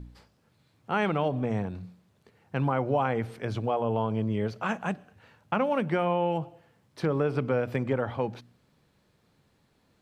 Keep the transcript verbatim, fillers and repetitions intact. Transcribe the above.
I am an old man, and my wife is well along in years. I, I, I don't want to go to Elizabeth and get her hopes.